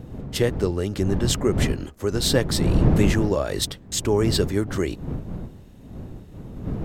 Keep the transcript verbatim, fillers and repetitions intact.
Check the link in the description for the sexy, visualized stories of your dream.